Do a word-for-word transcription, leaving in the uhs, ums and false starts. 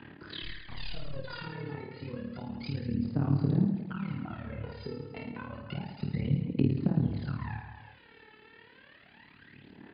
In Southland, I'm Myra Russell, and our guest today is Vanessa.